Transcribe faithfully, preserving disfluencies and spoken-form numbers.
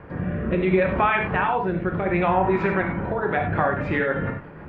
And you get five thousand for collecting all these different quarterback cards here.